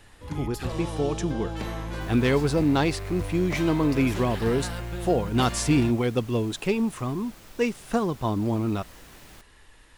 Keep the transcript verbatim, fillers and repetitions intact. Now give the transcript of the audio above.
with it before to work, and there was a nice confusion among these robbers, for, not seeing where the blows came from, they fell upon one another.